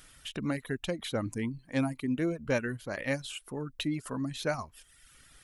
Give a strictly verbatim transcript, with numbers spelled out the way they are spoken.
to make her take something, and I can do it better if I ask for tea for myself.